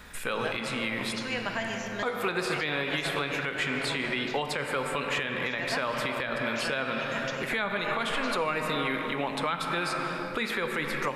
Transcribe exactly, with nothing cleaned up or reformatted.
Fill is used. Hopefully this has been a useful introduction to the autofill function in Excel two thousand seven. If you have any questions or anything you, you want to ask us, please feel free to drop